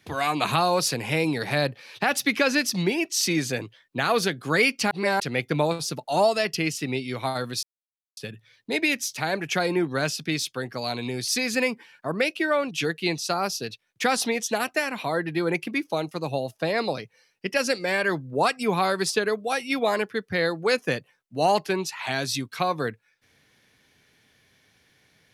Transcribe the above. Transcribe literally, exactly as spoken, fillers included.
around the house and hang your head? That's because it's meat season. Now is a great time to make the most of all that tasty meat you harvested. Maybe it's time to try a new recipe, sprinkle on a new seasoning, or make your own jerky and sausage. Trust me, it's not that hard to do, and it can be fun for the whole family. It doesn't matter what you harvested or what you want to prepare with it. Walton's has you covered.